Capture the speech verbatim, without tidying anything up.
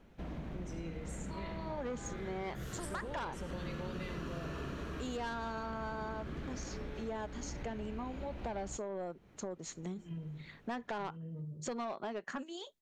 感じですね。そうですね。そう、なんかそこにごねんも。いやー、いや確かに今思ったらそうそうですね。うん、なんか、うん、そのなんか紙